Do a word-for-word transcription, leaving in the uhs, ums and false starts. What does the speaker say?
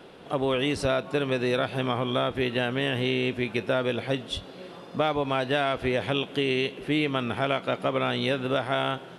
अबू ईसा Tirmidhi रहमहुल्लाह फ़ी जामिही फ़ी किताब अल-हज बाब मा जा फ़ी हल्क़ी फ़ी मन हलक़ क़ब्ल अन यज़बह